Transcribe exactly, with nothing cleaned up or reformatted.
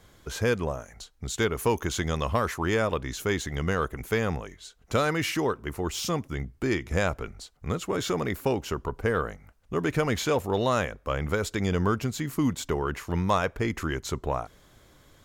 headlines instead of focusing on the harsh realities facing American families. Time is short before something big happens, and that's why so many folks are preparing. They're becoming self-reliant by investing in emergency food storage from My Patriot Supply.